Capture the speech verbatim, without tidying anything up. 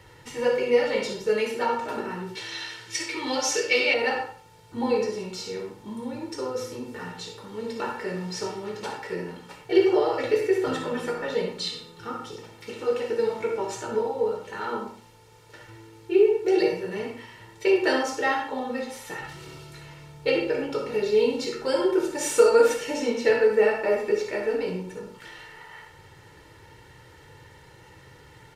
precisa atender a gente, não precisa nem se dar o trabalho. Só que o moço, ele era muito gentil, muito simpático, muito bacana, uma pessoa muito bacana. Ele falou, ele fez questão de conversar com a gente. Ok. Ele falou que ia fazer uma proposta boa e tal. E beleza, né? Sentamos pra conversar. Ele perguntou pra gente quantas pessoas que a gente ia fazer a festa de casamento.